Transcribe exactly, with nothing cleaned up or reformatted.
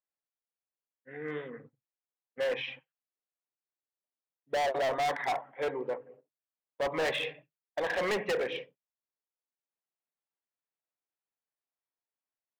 امم ماشي. لا لا، معاك حق، حلو ده. طب ماشي، انا خمنت يا باشا.